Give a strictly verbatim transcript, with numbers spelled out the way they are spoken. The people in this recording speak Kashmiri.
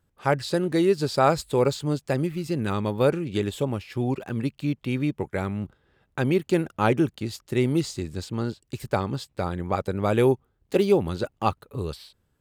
ہڈسن گٔیہِ زٕ ساس ژورَس منٛز تَمہِ وِزِ نامور ییٚلہِ سۄ مشہوٗر امریکی T V programme American Idol کِس ترٛیٚیِمِس سیزنس منٛز اختتامَس تانۍ واتَن والٮ۪و ترٛیٚیو منٛزٕ اکھ ٲس۔